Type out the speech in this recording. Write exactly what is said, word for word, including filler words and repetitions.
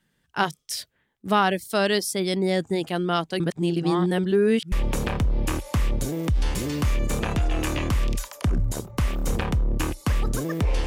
Att varför säger ni att ni kan möta med Nilvinen Blues?